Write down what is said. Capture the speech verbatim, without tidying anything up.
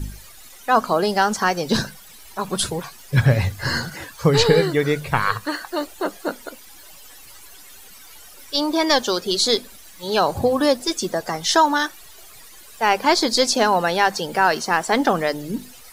绕口令刚刚差一点就绕不出来。对，我觉得有点卡。今天的主题是：你有忽略自己的感受吗？在开始之前，我们要警告一下三种人。